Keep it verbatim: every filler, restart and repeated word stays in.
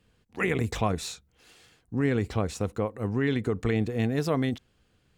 really close, really close. They've got a really good blend. And as I mentioned,